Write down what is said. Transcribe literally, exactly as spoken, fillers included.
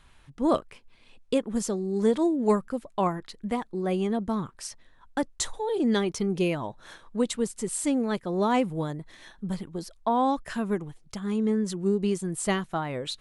book. It was a little work of art that lay in a box, a toy nightingale, which was to sing like a live one, but it was all covered with diamonds, rubies, and sapphires,